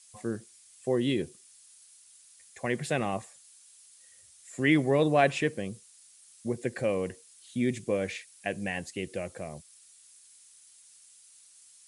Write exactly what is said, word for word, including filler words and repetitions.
offer for you. twenty percent off, free worldwide shipping with the code HugeBush at manscaped dot com.